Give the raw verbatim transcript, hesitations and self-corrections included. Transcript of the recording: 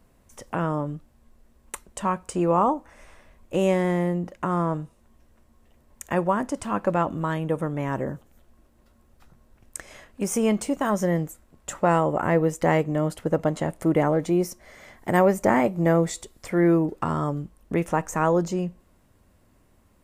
um, talk to you all. And um, I want to talk about mind over matter. You see, in two thousand twelve, I was diagnosed with a bunch of food allergies, and I was diagnosed through um, reflexology.